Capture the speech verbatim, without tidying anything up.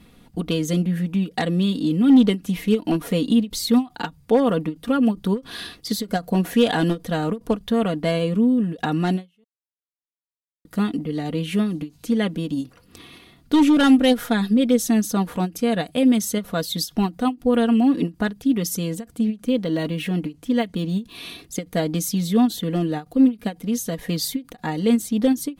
où des individus armés et non identifiés ont fait irruption à bord de trois motos. C'est ce qu'a confié à notre reporter Daïrou, à manager de la région de Tillabéri. Toujours en bref, Médecins sans frontières M S F suspend temporairement une partie de ses activités dans la région de Tillabéri. Cette décision, selon la communicatrice, fait suite à l'incident sécuritaire